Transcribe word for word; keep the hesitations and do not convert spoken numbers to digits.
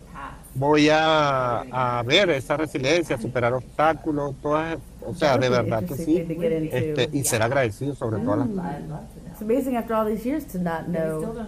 Voy a, a ver esa resiliencia, superar obstáculos, todas, o sea, de verdad que sí, este, y ser agradecido sobre todas las cosas. It's amazing after all these years to not know